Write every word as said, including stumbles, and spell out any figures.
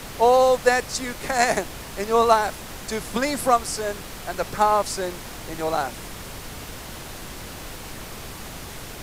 all that you can in your life to flee from sin and the power of sin in your life.